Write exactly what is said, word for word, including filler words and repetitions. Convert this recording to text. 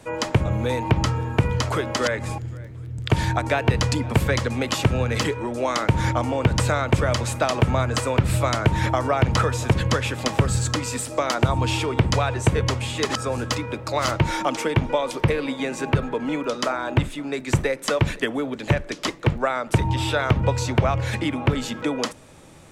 I'm in. Quick Gregs. I got that deep effect that makes you wanna hit rewind. I'm on a time travel, style of mine is undefined. I ride in cursive, pressure from verses squeeze your spine. I'ma show you why this hip-hop shit is on a deep decline. I'm trading bars with aliens in the Bermuda line. If you niggas that tough, then we wouldn't have to kick a rhyme. Take your shine, bucks you out, either ways you doing.